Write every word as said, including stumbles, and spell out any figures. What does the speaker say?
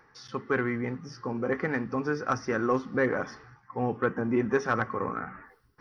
supervivientes convergen entonces hacia Las Vegas como pretendientes a la corona.